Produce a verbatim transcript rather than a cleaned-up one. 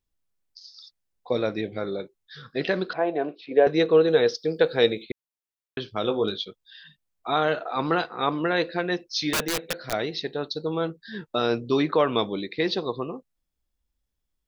কলা দিয়ে ভালো লাগে। এটা আমি খাইনি, আমি চিড়া দিয়ে কোনোদিন আইসক্রিমটা খাইনি, খেয়ে বেশ ভালো বলেছো। আর আমরা আমরা এখানে চিড়া দিয়ে একটা খাই, সেটা হচ্ছে তোমার আহ, দই কর্মা বলি, খেয়েছো কখনো?